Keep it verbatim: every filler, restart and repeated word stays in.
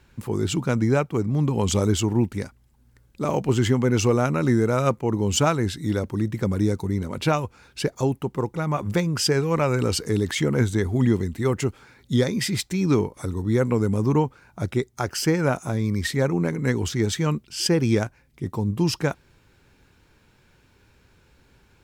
de su candidato Edmundo González Urrutia. La oposición venezolana, liderada por González y la política María Corina Machado, se autoproclama vencedora de las elecciones de julio veintiocho y ha insistido al gobierno de Maduro a que acceda a iniciar una negociación seria que conduzca